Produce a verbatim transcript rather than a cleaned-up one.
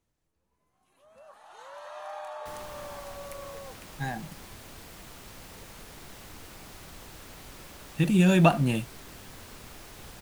À, thế thì hơi bận nhỉ.